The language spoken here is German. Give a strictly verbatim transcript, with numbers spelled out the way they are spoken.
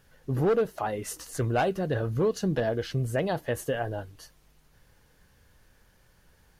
wurde Feist zum Leiter der württembergischen Sängerfeste ernannt.